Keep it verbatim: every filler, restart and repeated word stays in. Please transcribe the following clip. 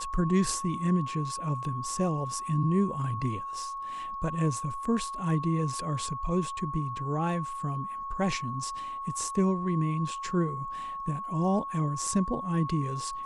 to produce the images of themselves in new ideas. But as the first ideas are supposed to be derived from impressions, it still remains true that all our simple ideas